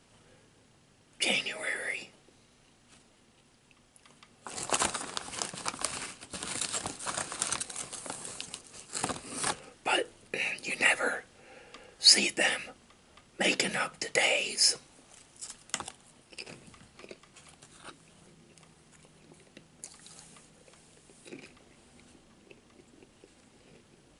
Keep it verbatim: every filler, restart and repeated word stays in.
January. But you never see them making up the days.